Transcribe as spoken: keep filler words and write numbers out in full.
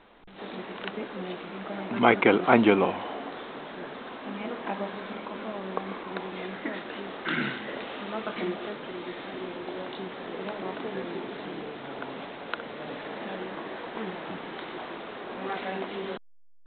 Michelangelo.